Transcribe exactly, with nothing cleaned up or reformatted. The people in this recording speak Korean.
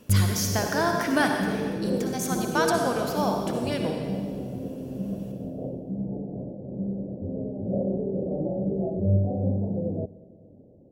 자르시다가 그만! 인터넷 선이 빠져버려서 종일 먹고.